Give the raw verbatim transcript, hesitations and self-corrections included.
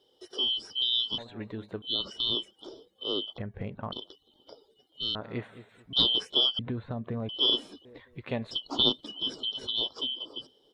Let's reduce the campaign on. Uh, if you do something like you can